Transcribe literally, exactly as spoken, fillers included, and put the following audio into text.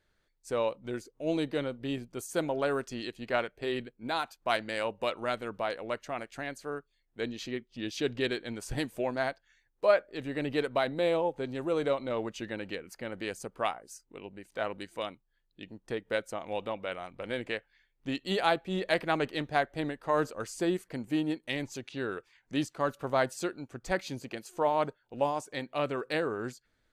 So there's only going to be the similarity if you got it paid not by mail, but rather by electronic transfer. Then you should, you should get it in the same format. But if you're going to get it by mail, then you really don't know what you're going to get. It's going to be a surprise. It'll be, that'll be fun. You can take bets on, well, don't bet on it, but anyway. The E I P Economic Impact Payment Cards are safe, convenient, and secure. These cards provide certain protections against fraud, loss, and other errors.